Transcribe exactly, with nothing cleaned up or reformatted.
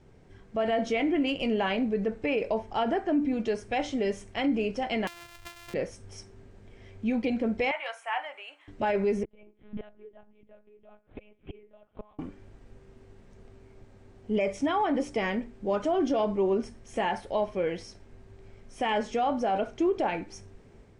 but are generally in line with the pay of other computer specialists and data analysts. You can compare your salary by visiting w w w dot payscale dot com. Let's now understand what all job roles S A S offers. S A S jobs are of two types: